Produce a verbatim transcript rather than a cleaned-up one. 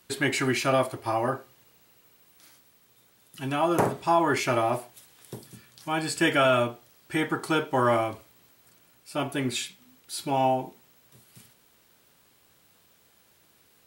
Just make sure we shut off the power. And now that the power is shut off, I just take a paper clip or a something sh small